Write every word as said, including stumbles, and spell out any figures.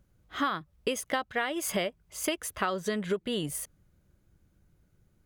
हाँ, इसका प्राइस है सिक्स थाउज़ेंड रुपीज़।